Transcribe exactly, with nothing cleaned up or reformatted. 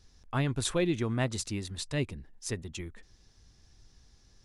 "I am persuaded your Majesty is mistaken," said the Duke.